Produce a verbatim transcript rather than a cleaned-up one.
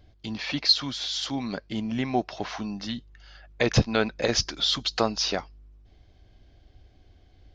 In fixus sum in limo profundi, et non est substantia.